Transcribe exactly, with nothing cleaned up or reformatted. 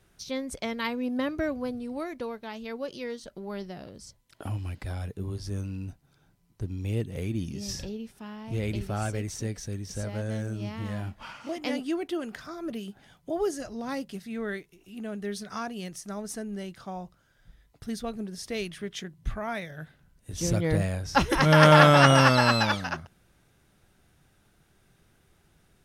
And I remember when you were a door guy here, what years were those? Oh, my God. It was in the mid-eighties. Yeah, eighty-five. Yeah, eighty-five, eighty-six, eighty-seven. Yeah. yeah. Wait, now, you were doing comedy. What was it like if you were, you know, there's an audience and all of a sudden they call, please welcome to the stage, Richard Pryor. It Junior. sucked ass. uh.